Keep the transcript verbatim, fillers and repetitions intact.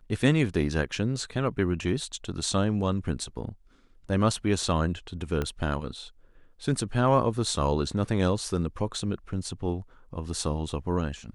If any of these actions cannot be reduced to the same one principle, they must be assigned to diverse powers, since a power of the soul is nothing else than the proximate principle of the soul's operation.